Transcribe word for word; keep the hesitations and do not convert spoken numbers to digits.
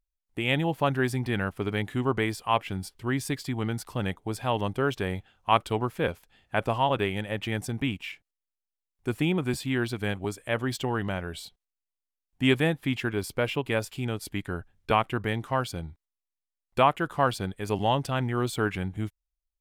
The annual fundraising dinner for the Vancouver-based Options three sixty Women's Clinic was held on Thursday, October fifth, at the Holiday Inn at Jansen Beach. The theme of this year's event was Every Story Matters. The event featured a special guest keynote speaker, Doctor Ben Carson. Doctor Carson is a longtime neurosurgeon who